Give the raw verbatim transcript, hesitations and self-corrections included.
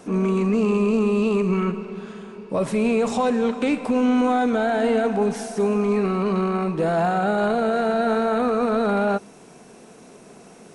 المؤمنين وفي خلقكم وما يبث من دابة